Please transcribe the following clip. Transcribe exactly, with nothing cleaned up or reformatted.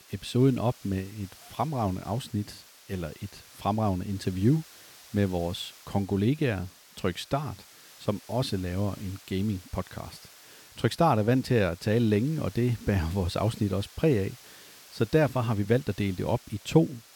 episoden op med et fremragende afsnit, eller et fremragende interview med vores kongolegaer Tryk Start, som også laver en gaming podcast. Tryk Start er vant til at tale længe, og det bærer vores afsnit også præg af. Så derfor har vi valgt at dele det op i to